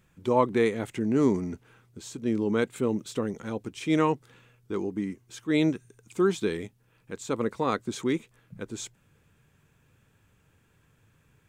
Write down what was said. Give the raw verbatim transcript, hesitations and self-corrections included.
Dog Day Afternoon, the Sidney Lumet film starring Al Pacino that will be screened Thursday at seven o'clock this week at the